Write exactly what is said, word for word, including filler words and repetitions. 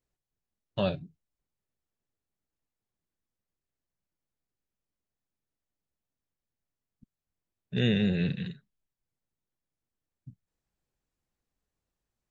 はい。うんうん